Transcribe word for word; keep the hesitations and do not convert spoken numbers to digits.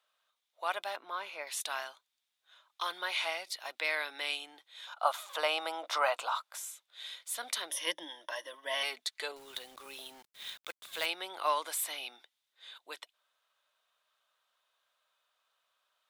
What about my hairstyle? On my head I bear a mane of flaming dreadlocks, sometimes hidden by the red, gold and green, but flaming all the same, with